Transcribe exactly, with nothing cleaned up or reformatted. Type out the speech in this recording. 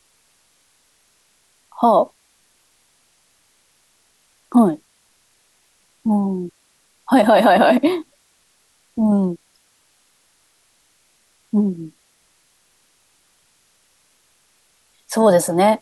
はあ、はい。うん。はいはいはいはい。うん。うん。そうですね。